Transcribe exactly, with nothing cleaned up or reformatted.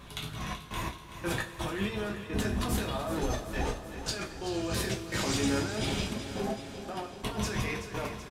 그래서 걸리면 이제 토스가 나가는 것 같아. 템포에 걸리면은 첫 번째 게이트가